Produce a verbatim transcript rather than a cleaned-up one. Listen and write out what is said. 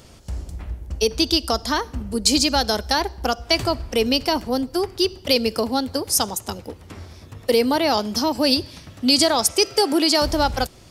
एतिकी कथा बुझीजिबा दरकार प्रत्येक प्रेमिका हुंतु कि प्रेमिक हुंतु समस्तंकु। प्रेम रे अंध होई निजर अस्तित्व भूली जाउथबा